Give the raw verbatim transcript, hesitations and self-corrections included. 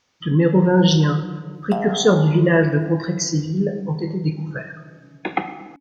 De Mérovingiens, précurseurs du village de Contrexéville, ont été découverts.